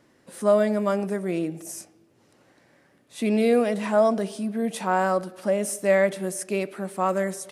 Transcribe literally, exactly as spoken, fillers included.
flowing among the reeds. She knew it held a Hebrew child placed there to escape her father's